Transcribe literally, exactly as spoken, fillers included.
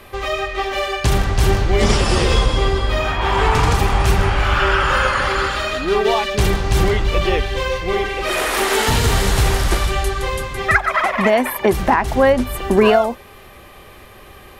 You're watching Sweet Addiction. Sweet Addiction. This is Backwoods Real